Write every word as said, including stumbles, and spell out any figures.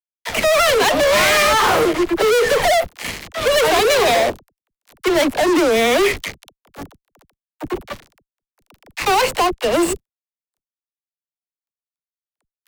underwear. He likes underwear. How do I stop this?